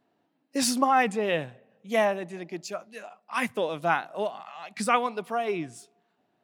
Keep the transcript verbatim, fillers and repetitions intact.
This was my idea. Yeah, they did a good job. I thought of that because I want the praise.